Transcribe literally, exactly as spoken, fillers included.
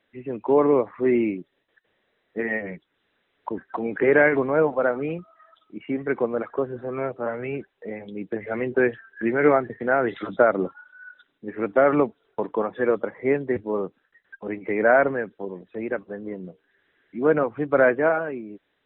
Hice en Córdoba, fui eh, como que era algo nuevo para mí, y siempre cuando las cosas son nuevas para mí, eh, mi pensamiento es, primero, antes que nada, disfrutarlo. Disfrutarlo por conocer a otra gente, por, por integrarme, por seguir aprendiendo. Y bueno, fui para allá y